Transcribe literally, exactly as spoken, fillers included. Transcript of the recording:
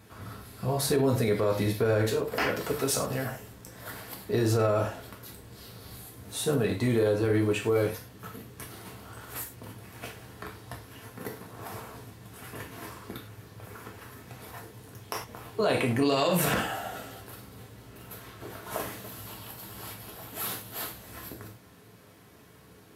I will say one thing about these bags. Oh, I gotta put this on here. Is uh, so many doodads every which way. Like a glove.